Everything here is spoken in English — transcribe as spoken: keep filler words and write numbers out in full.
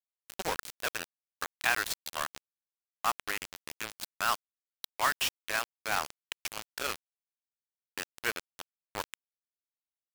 Four, evidence from Patterson Farm, operating the Dunes Mountain, marching down the valley, showing code, is driven from the